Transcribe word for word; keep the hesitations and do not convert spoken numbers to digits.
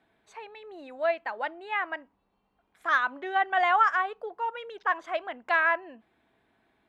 ใช่ไม่มีเว้ยแต่ว่าเนี่ยมันสามเดือนมาแล้วอะไอ้กูก็ไม่มีตังค์ใช้เหมือนกัน